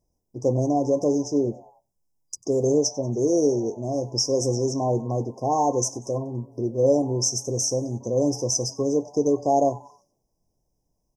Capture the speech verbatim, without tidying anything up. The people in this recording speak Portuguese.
E também não adianta a gente querer responder, né, pessoas às vezes mal, mal educadas, que estão brigando, se estressando em trânsito, essas coisas, porque daí o cara